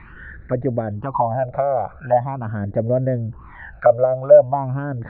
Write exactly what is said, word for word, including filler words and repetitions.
ปัจจุบันเจ้าของห้านค้าและห้านอาหารจำนวนหนึ่งกำลังเริ่มวางห้าน